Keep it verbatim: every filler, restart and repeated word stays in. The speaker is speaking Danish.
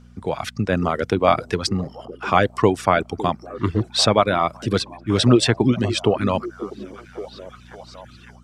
God Aften Danmark, og det var, det var sådan et high-profile program. Mm-hmm. Så var der, de var, vi var simpelthen nødt til at gå ud med historien om,